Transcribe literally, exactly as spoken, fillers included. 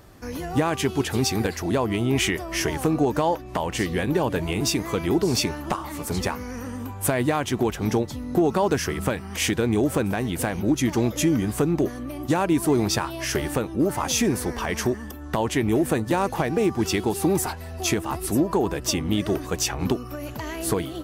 压制不成型的主要原因是水分过高，导致原料的粘性和流动性大幅增加。在压制过程中，过高的水分使得牛粪难以在模具中均匀分布，压力作用下，水分无法迅速排出，导致牛粪压块内部结构松散，缺乏足够的紧密度和强度。所以，